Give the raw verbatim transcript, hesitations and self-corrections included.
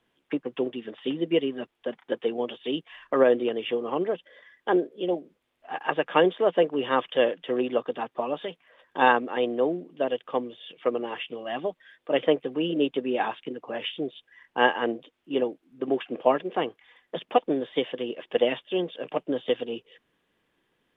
people don't even see the beauty that, that, that they want to see around the Inishowen one hundred. And, you know, as a council, I think we have to, to relook at that policy. Um, I know that it comes from a national level, but I think that we need to be asking the questions. Uh, and, you know, the most important thing is putting the safety of pedestrians and putting the safety